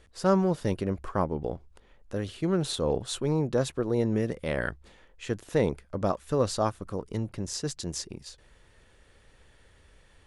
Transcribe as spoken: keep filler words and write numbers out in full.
Some will think it improbable that a human soul swinging desperately in mid-air should think about philosophical inconsistencies.